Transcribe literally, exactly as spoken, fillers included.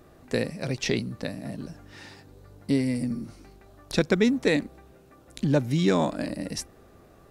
recente. E certamente l'avvio è